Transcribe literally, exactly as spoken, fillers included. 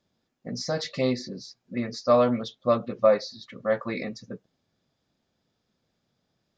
In such cases, the installer must plug devices directly into the